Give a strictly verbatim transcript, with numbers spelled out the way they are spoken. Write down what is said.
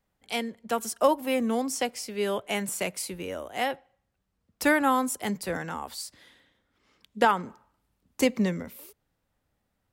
En dat is ook weer non-seksueel en seksueel. Hè? Turn-ons en turn-offs. Dan tip nummer